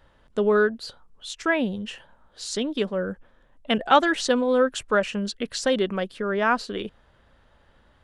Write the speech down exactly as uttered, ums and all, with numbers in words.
The words strange, singular, and other similar expressions excited my curiosity.